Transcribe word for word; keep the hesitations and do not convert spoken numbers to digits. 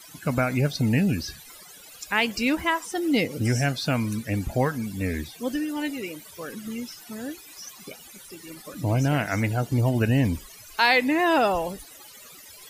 Talk about, you have some news. I do have some news. You have some important news. Well, do we want to do the important news first? Yeah, let's do the important Why news Why not? First. I mean, how can you hold it in? I know.